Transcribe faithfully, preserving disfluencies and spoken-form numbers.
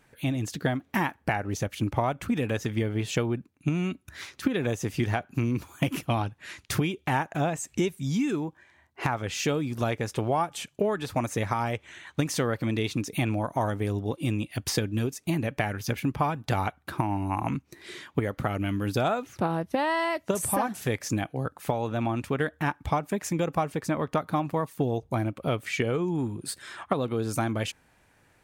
and Instagram at Bad Reception Pod. Tweet at us if you have a show with... Mm, tweet at us if you'd have... Mm, my God. Tweet at us if you have a show you'd like us to watch or just want to say hi. Links to our recommendations and more are available in the episode notes and at bad reception pod dot com. We are proud members of Podfix, the Podfix Network. Follow them on Twitter at Podfix and go to podfix network dot com for a full lineup of shows. Our logo is designed by